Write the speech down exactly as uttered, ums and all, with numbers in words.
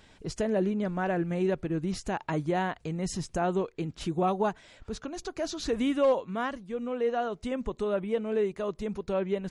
Está en la línea Mara Almeida, periodista allá en ese estado, en Chihuahua. Pues con esto que ha sucedido, Mar, yo no le he dado tiempo todavía, no le he dedicado tiempo todavía en